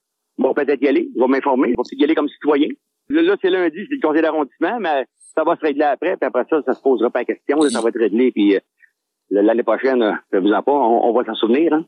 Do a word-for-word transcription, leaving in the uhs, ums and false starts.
On va peut-être y aller, on va m'informer, on va peut-être y aller comme citoyen. Là, là c'est lundi, c'est le conseil d'arrondissement, mais ça va se régler après, puis après ça, ça se posera pas la question, là, ça va être réglé, puis euh, l'année prochaine, euh, vous en pas, on, on va s'en souvenir. Hein?